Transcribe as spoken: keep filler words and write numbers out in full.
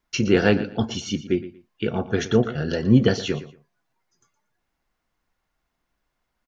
partie des règles anticipées et empêche donc la nidation.